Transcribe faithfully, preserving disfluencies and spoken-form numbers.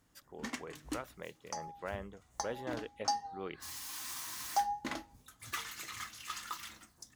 school with classmate and friend Reginald F. Lewis.